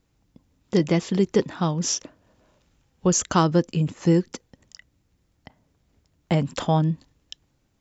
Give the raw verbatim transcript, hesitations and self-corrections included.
The desolated house was covered in filth and torn